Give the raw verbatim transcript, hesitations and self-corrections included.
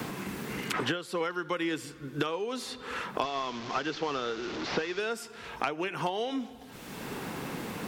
Just so everybody is, knows, um, I just want to say this. I went home